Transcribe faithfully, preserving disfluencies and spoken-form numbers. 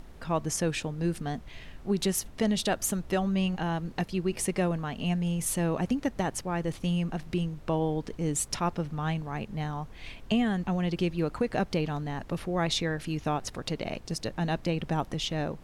called The Social Movement. We just finished up some filming um, a few weeks ago in Miami, so I think that that's why the theme of being bold is top of mind right now. And I wanted to give you a quick update on that before I share a few thoughts for today, just a, an update about the show.